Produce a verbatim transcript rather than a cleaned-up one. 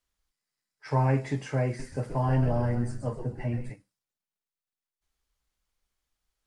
Try to trace the fine lines of the painting.